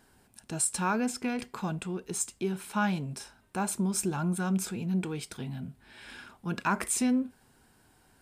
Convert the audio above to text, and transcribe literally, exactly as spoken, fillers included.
Das Tagesgeldkonto ist Ihr Feind. Das muss langsam zu Ihnen durchdringen. Und Aktien